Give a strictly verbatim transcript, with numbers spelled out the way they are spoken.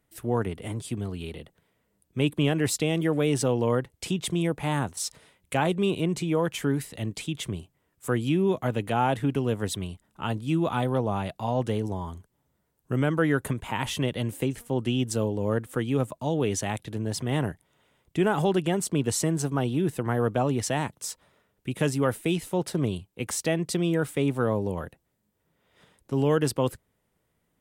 thwarted and humiliated. Make me understand your ways, O Lord. Teach me your paths. Guide me into your truth and teach me. For you are the God who delivers me. On you I rely all day long. Remember your compassionate and faithful deeds, O Lord, for you have always acted in this manner. Do not hold against me the sins of my youth or my rebellious acts. Because you are faithful to me, extend to me your favor, O Lord. The Lord is both